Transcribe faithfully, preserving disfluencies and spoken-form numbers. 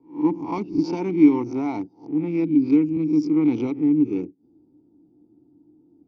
آه خاک تو سر بیورزت. اون یه لوزر جون کسی رو نجات نمیده.